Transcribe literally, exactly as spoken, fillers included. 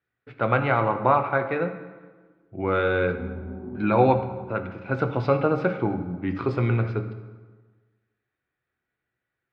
في تمانية على أربعة حاجة كده، واللي هو بت- بتتحسب خسران تلاتة صفر وبيتخصم منك ستة.